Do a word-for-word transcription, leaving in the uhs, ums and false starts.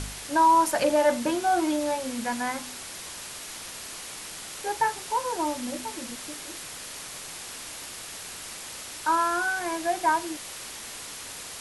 Nossa, ele era bem novinho ainda, né? Você tá com qual ano mesmo, amiga? Esqueci. Ah, é verdade.